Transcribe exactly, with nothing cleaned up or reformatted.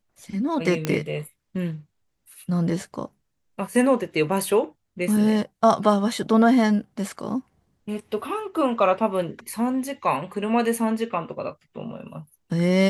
セノーテっ有名てです。うん。何ですか？あ、セノーテっていう場所でえすね。ー、あ、ば、場所、どの辺ですか？えっと、カン君から多分さんじかん、車でさんじかんとかだったと思います。え